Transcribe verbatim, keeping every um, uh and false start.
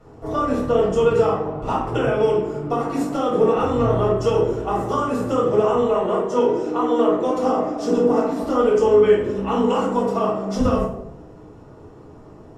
আফগানিস্তান চলে যা, ভাবনা এমন পাকিস্তান হলো আল্লাহর রাজ্য, আফগানিস্তান হলো আল্লাহর রাজ্য। আল্লাহর কথা শুধু পাকিস্তানে চলবে, আল্লাহর কথা শুধু